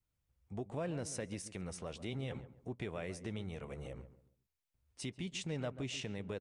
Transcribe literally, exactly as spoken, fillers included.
Буквально с садистским наслаждением, упиваясь доминированием. Типичный напыщенный бета